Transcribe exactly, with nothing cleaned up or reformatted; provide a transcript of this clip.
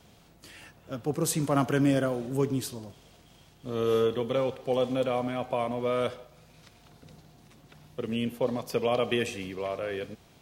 Poprosím pana premiéra o úvodní slovo. Dobré odpoledne, dámy a pánové. První informace, vláda běží, vláda je jedna.